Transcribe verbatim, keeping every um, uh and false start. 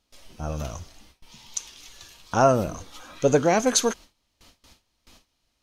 I don't know. I don't know. But the graphics were